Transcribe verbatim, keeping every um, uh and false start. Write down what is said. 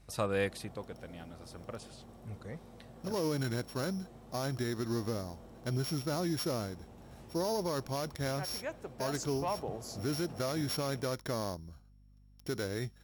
de éxito que tenían esas empresas. Okay. Hello, Internet friend. I'm David Ravel, and this is ValueSide. For all of our podcasts, articles, bubbles. visit valueside dot com. Today,